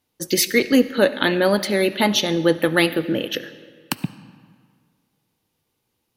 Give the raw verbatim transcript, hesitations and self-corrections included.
was discreetly put on military pension with the rank of major.